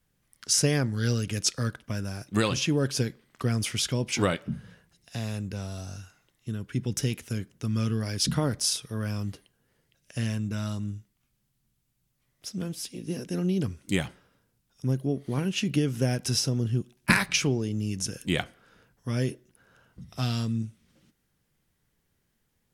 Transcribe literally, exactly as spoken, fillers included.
Sam really gets irked by that. Really? She works at Grounds for Sculpture. Right. And, uh, you know, people take the, the motorized carts around and um, sometimes yeah, they don't need them. Yeah. I'm like, well, why don't you give that to someone who actually needs it? Yeah. Right? Um,